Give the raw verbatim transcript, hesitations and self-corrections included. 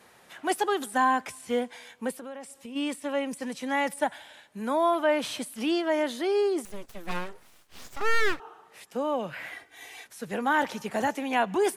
Мы с тобой в ЗАГСе, мы с тобой расписываемся, начинается новая счастливая жизнь. Что? В супермаркете, когда ты меня быстро